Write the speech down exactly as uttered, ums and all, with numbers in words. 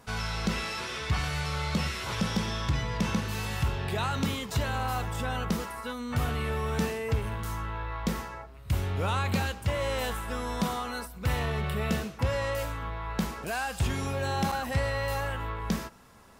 Got me a job trying to put some money away. I got debts no honest man can pay, and I drew what I had